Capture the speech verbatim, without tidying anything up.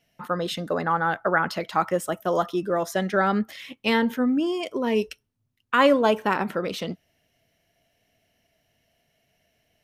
information going on around TikTok is like the lucky girl syndrome. And for me, like, I like that information.